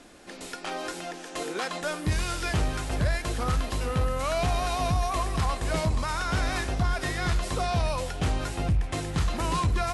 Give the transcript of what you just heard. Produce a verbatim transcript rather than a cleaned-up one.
Let the music take control of your mind, body, and soul. Move your